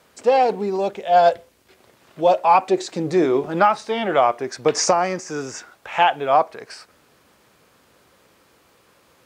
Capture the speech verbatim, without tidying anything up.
Instead, we look at what optics can do, and not standard optics, but science's patented optics.